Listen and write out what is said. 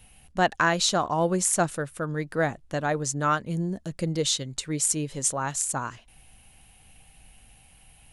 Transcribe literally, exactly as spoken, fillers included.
But I shall always suffer from regret that I was not in a condition to receive his last sigh.